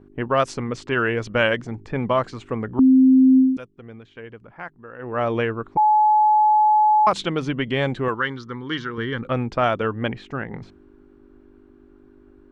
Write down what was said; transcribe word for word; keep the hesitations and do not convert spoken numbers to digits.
He brought some mysterious bags and tin boxes from the gr- set them in the shade of the hackberry where I lay reclined. Watched him as he began to arrange them leisurely and untie their many strings.